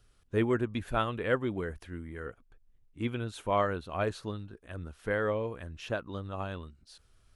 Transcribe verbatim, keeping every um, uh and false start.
They were to be found everywhere through Europe, even as far as Iceland and the Faroe and Shetland Islands.